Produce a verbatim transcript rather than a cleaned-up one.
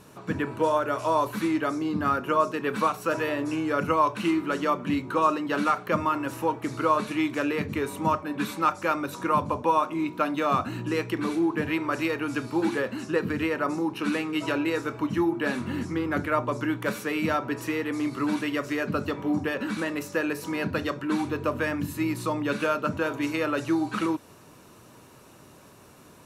Det är bara A fyra, mina rader är vassare än nya rakhyvlar. Jag blir galen, jag lackar mannen, folk är bra dryga. Leker smart när du snackar med skrapa bara ytan. Jag leker med orden, rimmar er under bordet. Levererar mord så länge jag lever på jorden. Mina grabbar brukar säga, beter dig min broder. Jag vet att jag borde, men istället smetar jag blodet av M C som jag dödat över hela jordklot.